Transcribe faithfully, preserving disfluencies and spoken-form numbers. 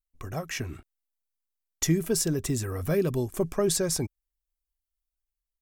production. Two facilities are available for process and